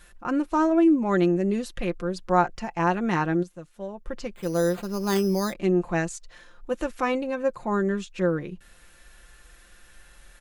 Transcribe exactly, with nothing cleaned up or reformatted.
On the following morning, the newspapers brought to Adam Adams the full particulars of the Langmore inquest, with the finding of the coroner's jury.